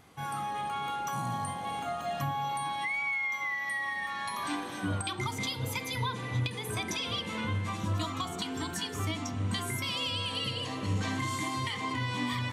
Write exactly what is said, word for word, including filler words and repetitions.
Your costume sets you up in the city. Your costume helps you set the scene.